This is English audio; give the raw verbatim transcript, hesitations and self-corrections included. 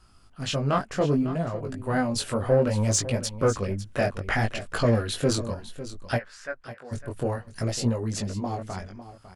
I shall not trouble you now with the grounds for holding as against Berkeley that the patch of color is physical. I have set them forth before, and I see no reason to modify them.